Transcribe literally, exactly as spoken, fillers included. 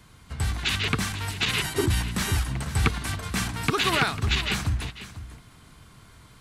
Look around.